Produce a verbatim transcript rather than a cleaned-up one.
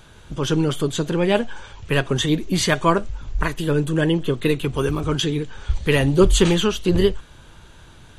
posem-nos tots a treballar per aconseguir aquest acord pràcticament unànim que crec que podem aconseguir per en dotze mesos tindre